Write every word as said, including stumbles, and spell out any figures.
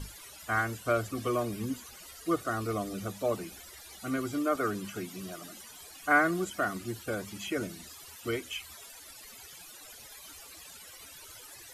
and personal belongings were found along with her body. And there was another intriguing element. Anne was found with thirty shillings, which,